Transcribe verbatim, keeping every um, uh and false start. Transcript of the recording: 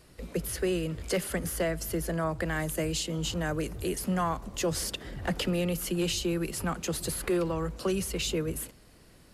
Between different services and organisations, you know, it, it's not just a community issue, it's not just a school or a police issue, it's